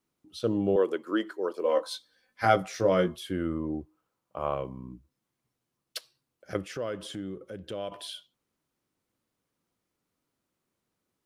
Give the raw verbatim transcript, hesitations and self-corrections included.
some more of the Greek Orthodox have tried to um, have tried to adopt